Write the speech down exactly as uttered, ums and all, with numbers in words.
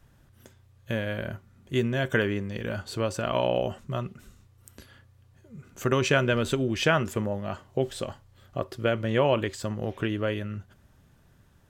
Eh, innan jag klev in i det så var jag så här, ja, men för då kände jag mig så okänd för många också. Att vem är jag liksom att kliva in